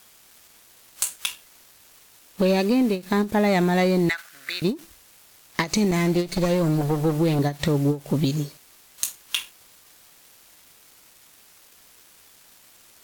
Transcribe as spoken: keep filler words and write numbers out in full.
bwe yagenda e Kampala yamalayo ennaku bbiri ate n'andeeterayo omugogo gw'engatta ogwokubiri.